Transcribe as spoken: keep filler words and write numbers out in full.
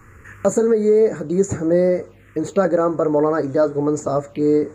असल में ये हदीस हमें इंस्टाग्राम पर मौलाना इलियास गुमन साहब के